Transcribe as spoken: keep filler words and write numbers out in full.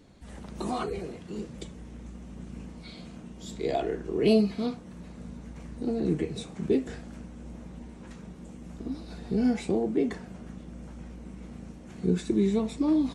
Go on in and eat. Stay out of the rain, huh? Oh, you're getting so big. Oh, you're so big. You used to be so small.